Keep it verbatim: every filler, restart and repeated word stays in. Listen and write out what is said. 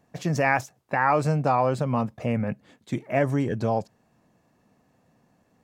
Questions asked one thousand dollars a month payment to every adult